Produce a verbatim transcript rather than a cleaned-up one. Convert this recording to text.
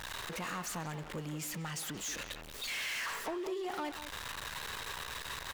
افسران پلیس مسئول شد. عمده آن